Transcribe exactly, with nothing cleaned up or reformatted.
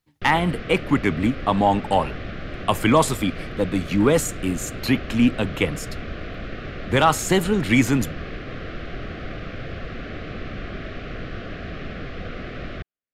and equitably among all, a philosophy that the U S is strictly against. There are several reasons